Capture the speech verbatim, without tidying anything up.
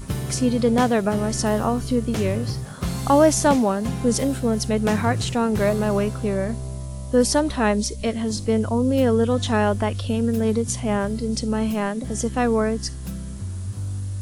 succeeded another by my side all through the years, always someone whose influence made my heart stronger and my way clearer, though sometimes it has been only a little child that came and laid its hand into my hand as if I were its